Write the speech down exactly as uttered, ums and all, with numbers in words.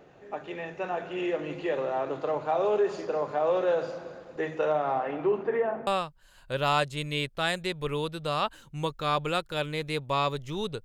a quienes están aquí a mi izquierda, a los trabajadores y trabajadoras de esta industria. राजनेताएं दे बरोध दा मकाबला करने दे बावजूद